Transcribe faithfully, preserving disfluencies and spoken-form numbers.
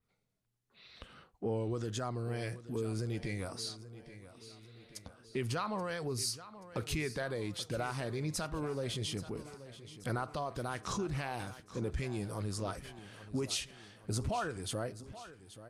or whether Ja Morant was anything else. If Ja Morant was a kid that age that I had any type of relationship with, and I thought that I could have an opinion on his life, which is a part of this, right?